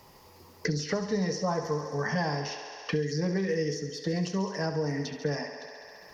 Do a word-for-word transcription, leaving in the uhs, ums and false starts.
constructing a cipher or hash to exhibit a substantial avalanche effect.